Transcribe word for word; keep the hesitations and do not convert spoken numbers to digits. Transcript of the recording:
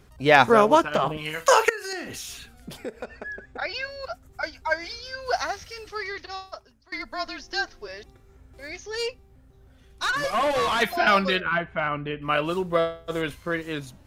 Yeah. Bro, what the fuck is this? Are you are you, are you asking for your for your brother's death wish? Seriously? I oh, I found it. I found it. My little brother is pretty is